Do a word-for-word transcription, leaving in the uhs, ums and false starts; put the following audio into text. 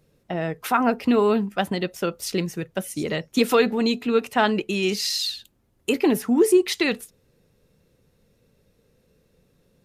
äh, gefangen genommen. Ich weiß nicht, ob so etwas Schlimmes wird passieren. Die Folge, die ich geschaut habe, ist irgendein Haus eingestürzt.